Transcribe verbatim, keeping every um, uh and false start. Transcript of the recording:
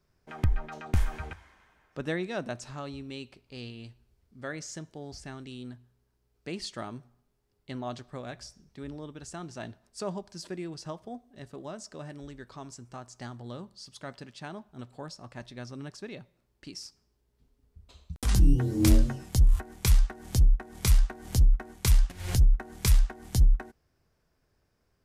But there you go. That's how you make a very simple sounding bass drum in Logic Pro X, doing a little bit of sound design. So I hope this video was helpful. If it was, go ahead and leave your comments and thoughts down below. Subscribe to the channel. And of course, I'll catch you guys on the next video. Peace.